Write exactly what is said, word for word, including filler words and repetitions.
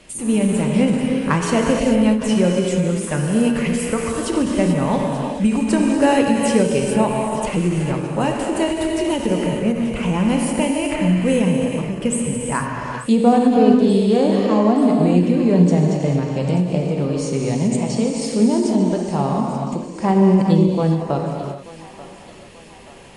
스 위원장은 아시아 태평양 지역의 중요성이 갈수록 커지고 있다며 미국 정부가 이 지역에서 자유무역과 투자를 촉진하도록 하는 다양한 수단을 강구해야 한다고 밝혔습니다. 이번 회기의 하원 외교위원장직을 맡게 된 에드 로이스 위원은 사실 수년 전부터 북한 인권법